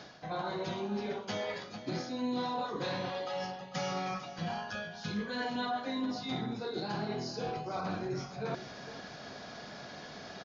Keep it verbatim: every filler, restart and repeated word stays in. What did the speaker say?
Hallelujah, missing all the rest. She ran up into the light, surprised her.